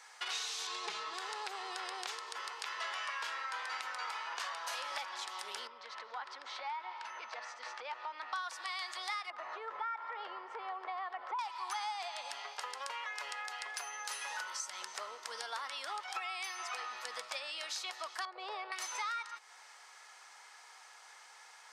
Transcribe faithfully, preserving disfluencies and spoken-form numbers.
Watch him shatter. You're just a step on the boss man's ladder, but you got dreams he'll never take away. In the same boat with a lot of your friends, waiting for the day your ship will come in and the tide